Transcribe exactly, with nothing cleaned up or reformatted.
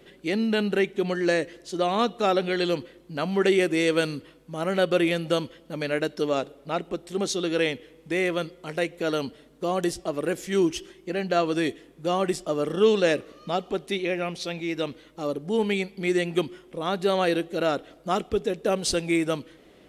என்றென்றைக்குமுள்ள சதா காலங்களிலும் நம்முடைய தேவன் மரண பரியந்தம் நம்மை நடத்துவார். நாற்பது திரும்ப சொல்லுகிறேன், தேவன் அடைக்கலம், God is our refuge. இரண்டாவது, God is our ruler. நாற்பத்தி ஏழாம் சங்கீதம், அவர் பூமியின் மீதெங்கும் ராஜாவாக இருக்கிறார். நாற்பத்தி எட்டாம் சங்கீதம்,